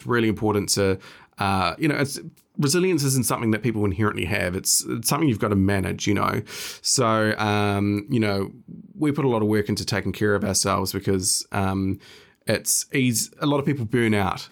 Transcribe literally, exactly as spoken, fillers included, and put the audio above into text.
really important to, uh, you know, it's, resilience isn't something that people inherently have. It's, it's something you've got to manage, you know. So, um, you know, we put a lot of work into taking care of ourselves because um, it's easy. A lot of people burn out